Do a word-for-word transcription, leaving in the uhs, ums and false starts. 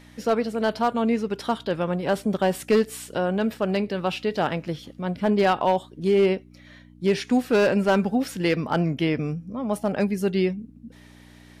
So habe ich das in der Tat noch nie so betrachtet, wenn man die ersten drei Skills äh, nimmt von LinkedIn, was steht da eigentlich? Man kann die ja auch je, je Stufe in seinem Berufsleben angeben. Man muss dann irgendwie so die